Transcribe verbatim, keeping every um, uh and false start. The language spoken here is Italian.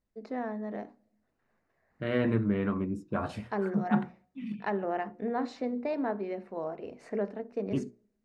del genere. Eh, nemmeno, mi dispiace. Allora, allora, nasce in te ma vive fuori. Se lo trattieni, es- Sì?